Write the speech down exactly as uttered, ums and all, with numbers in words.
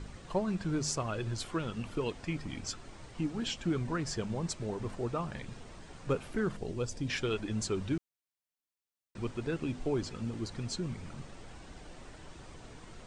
Calling to his side his friend Philoctetes, he wished to embrace him once more before dying, but fearful lest he should, in so doing, with the deadly poison that was consuming him.